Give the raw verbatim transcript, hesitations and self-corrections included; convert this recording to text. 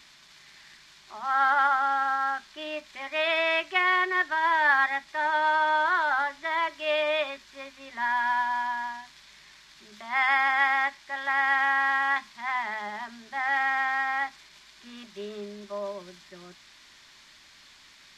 Kittregen vart azegész világ, Betlehembe kibinbódzott.